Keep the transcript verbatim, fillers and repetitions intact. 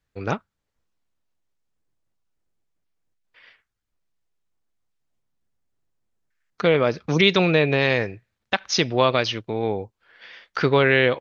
나? 그래, 맞아. 우리 동네는 딱지 모아가지고, 그거를